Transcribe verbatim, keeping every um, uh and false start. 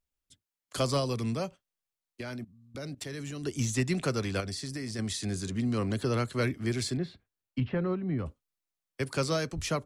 kazalarında, yani ben televizyonda izlediğim kadarıyla, hani siz de izlemişsinizdir, bilmiyorum ne kadar hak ver, verirsiniz. İçen ölmüyor. Hep kaza yapıp çarp,